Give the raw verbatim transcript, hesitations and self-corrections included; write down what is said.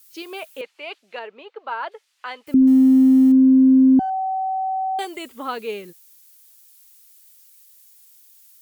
कोच्चि में एतेक गर्मीक बाद अंत में आनंदित भऽ गेल।